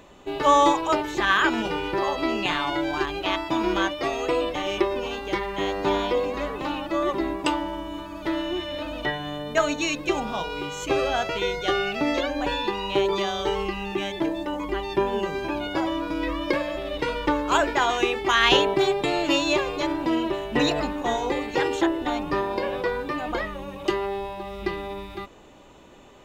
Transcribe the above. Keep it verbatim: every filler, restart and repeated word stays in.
Cô ấp xả mùi thơm ngào ngạt mà tôi để dành dài gom. Đôi với chú hồi xưa thì dành như mấy nghe giờ nghe chú thật người ơi. Ở đời phải biết nghĩa nhân miếng khổ dám sanh